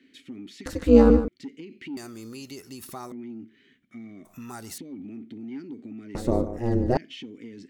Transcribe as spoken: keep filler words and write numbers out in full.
from six p m to eight p m immediately following uh, Marisol, Montuneando con Marisol, and that show airs